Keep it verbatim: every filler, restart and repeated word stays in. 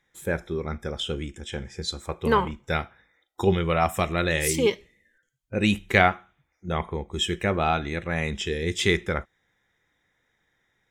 sofferto durante la sua vita, cioè nel senso ha fatto no. una vita come voleva farla lei, sì. ricca, no, con, con i suoi cavalli, il ranch, eccetera.